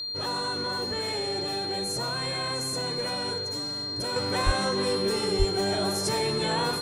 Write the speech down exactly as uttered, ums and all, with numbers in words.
La må bedre hvis har jeg så grønt, til vel vi blir ved oss kjenner.